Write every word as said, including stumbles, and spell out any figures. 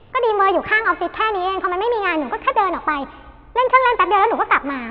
ก็ดีเมอร์อยู่ข้างออฟฟิศแค่นี้เองพอมันไม่มีงานหนูก็แค่เดินออกไปเล่นเครื่องเล่นแป๊บเดียวแล้วหนูก็กลับมา